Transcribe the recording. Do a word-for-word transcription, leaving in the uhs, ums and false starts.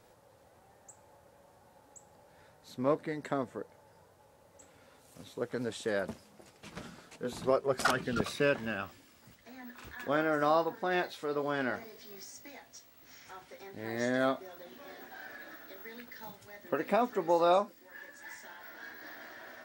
Smoking comfort. Let's look in the shed. This is what it looks like in the shed now. Wintering all the plants for the winter. Yeah. Pretty comfortable though.